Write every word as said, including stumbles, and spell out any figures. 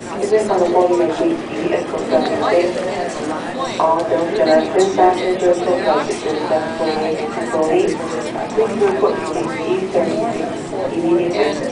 Chiesa Molia Gigi e Costanza, Auto, Gianna Stessa, Giusto, Giusto, Giusto, Giusto, Giusto, Giusto, Giusto, Giusto, Giusto, Giusto, Giusto,